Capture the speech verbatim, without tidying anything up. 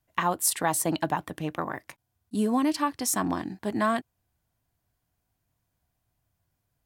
out stressing about the paperwork. You want to talk to someone, but not